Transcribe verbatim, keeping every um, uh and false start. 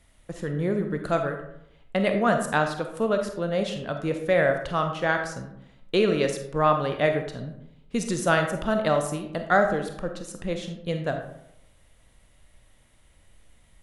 Arthur nearly recovered, and at once asked a full explanation of the affair of Tom Jackson, alias Bromley Egerton, his designs upon Elsie, and Arthur's participation in them.